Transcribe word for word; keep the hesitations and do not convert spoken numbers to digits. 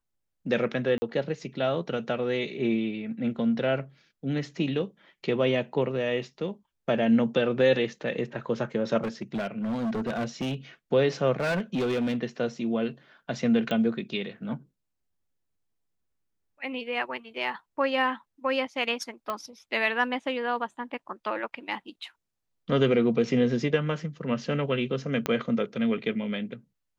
de repente de lo que has reciclado, tratar de eh, encontrar un estilo que vaya acorde a esto para no perder esta, estas cosas que vas a reciclar, ¿no? Entonces así puedes ahorrar y obviamente estás igual haciendo el cambio que quieres, ¿no? Buena idea, buena idea. Voy a, voy a hacer eso entonces. De verdad me has ayudado bastante con todo lo que me has dicho. No te preocupes, si necesitas más información o cualquier cosa me puedes contactar en cualquier momento.